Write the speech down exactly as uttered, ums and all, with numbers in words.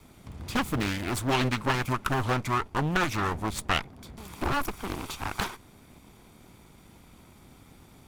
Tiffany is willing to grant her co-hunter a measure of respect. You're the pretty child.